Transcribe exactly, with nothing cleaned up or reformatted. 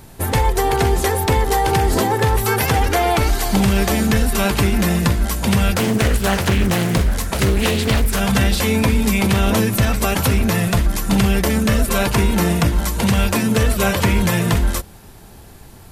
Mă gândesc la tine, mă gândesc la tine. Tu ești viața mea și inima îți aparține. Mă gândesc la tine, mă gândesc la tine.